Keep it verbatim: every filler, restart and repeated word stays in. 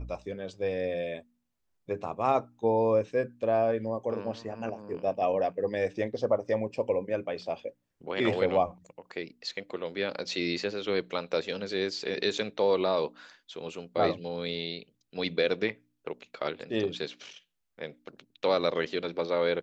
plantaciones de, de tabaco, etcétera, y no me acuerdo cómo se llama la ciudad ahora, pero me decían que se parecía mucho a Colombia el paisaje. Bueno, y dije, bueno, wow. Ok, es que en Colombia, si dices eso de plantaciones, es, es, es en todo lado. Somos un país Claro, muy, muy verde, tropical, sí, entonces pff, en todas las regiones vas a ver